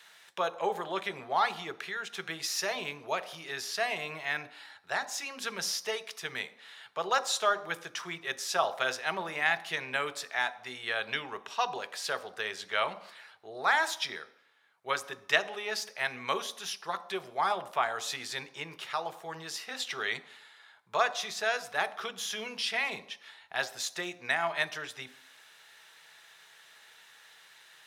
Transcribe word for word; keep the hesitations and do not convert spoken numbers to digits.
but overlooking why he appears to be saying what he is saying, and that seems a mistake to me. But let's start with the tweet itself. As Emily Atkin notes at the uh, New Republic several days ago, last year was the deadliest and most destructive wildfire season in California's history, but she says that could soon change as the state now enters the